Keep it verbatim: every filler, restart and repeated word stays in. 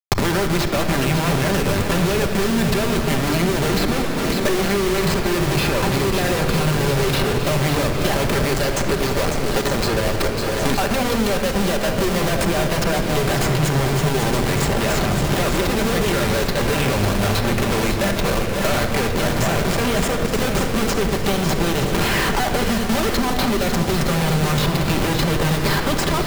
We heard we spelled your name on there. And when, when you're done with me, will you erase me? Or will you erase at the end of the show? I'll do that evaluation. Oh, you will? Yeah, because that's the big one that comes with after. Uh, no, no, no, that, yeah, that, no, that's, yeah, that's what I feel that's a piece of one thing that makes sense. Yeah. No, we took a picture of it, a original one, now, so we can delete that too. Alright, good. Yeah. So, yeah, so let's look at the things waiting. Uh, I want to talk to you about some things going on in Washington, D C, which they got. Let's talk